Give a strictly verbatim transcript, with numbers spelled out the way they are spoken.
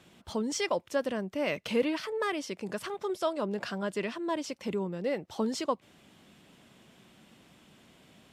번식 업자들한테 개를 한 마리씩, 그러니까 상품성이 없는 강아지를 한 마리씩 데려오면은 번식업